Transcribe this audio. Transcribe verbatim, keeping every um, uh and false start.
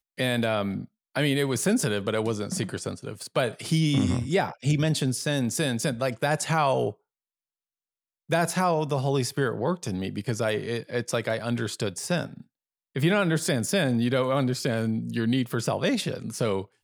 And um, I mean, it was sensitive, but it wasn't seeker sensitive. But he, mm-hmm. yeah, he mentioned sin, sin, sin. Like that's how, that's how the Holy Spirit worked in me, because I, it, it's like I understood sin. If you don't understand sin, you don't understand your need for salvation. So